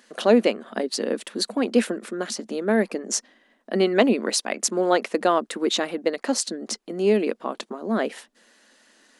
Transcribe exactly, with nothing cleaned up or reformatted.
The clothing, I observed, was quite different from that of the Americans, and in many respects more like the garb to which I had been accustomed in the earlier part of my life.